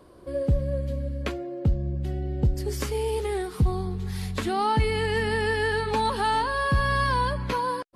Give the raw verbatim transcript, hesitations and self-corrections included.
تو سینه خود جای محبت